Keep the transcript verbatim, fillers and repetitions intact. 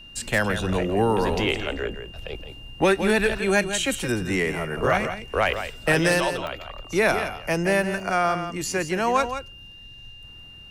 cameras, cameras in the world. It was a D eight hundred, I think. Well, you had you had shifted to the D eight hundred, right? Right. Right. And then, all the Nikons. Yeah. And then um, you said, you know what?